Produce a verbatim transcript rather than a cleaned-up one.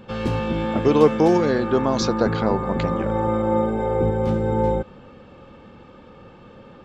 Un peu de repos et demain on s'attaquera au Grand Canyon.